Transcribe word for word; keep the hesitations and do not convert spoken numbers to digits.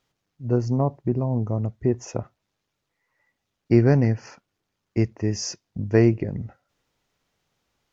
does not belong on a pizza, even if it is vegan.